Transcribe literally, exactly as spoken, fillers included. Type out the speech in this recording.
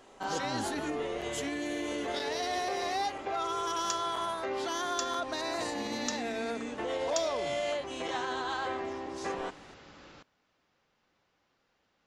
Jésus, tu règnes à jamais. Oh.